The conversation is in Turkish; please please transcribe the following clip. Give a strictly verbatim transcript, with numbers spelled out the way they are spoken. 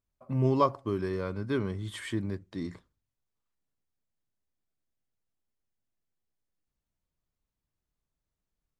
muğlak böyle yani, değil mi? Hiçbir şey net değil.